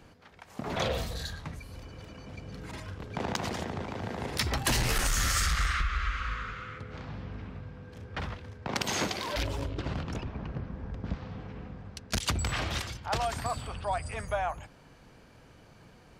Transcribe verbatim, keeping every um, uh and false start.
Allied cluster strike inbound.